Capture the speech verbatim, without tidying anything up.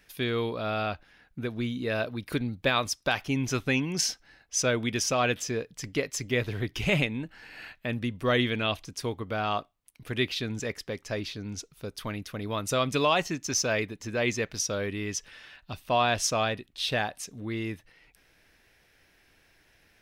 feel uh, that we uh, we couldn't bounce back into things. So we decided to, to get together again and be brave enough to talk about predictions, expectations for twenty twenty-one. So I'm delighted to say that today's episode is a fireside chat with